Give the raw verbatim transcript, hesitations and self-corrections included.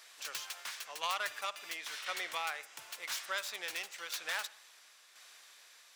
Just a lot of companies are coming by expressing an interest and asking